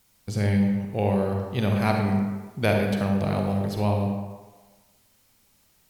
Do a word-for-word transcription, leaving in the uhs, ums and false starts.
saying or, you know, having that internal dialogue as well.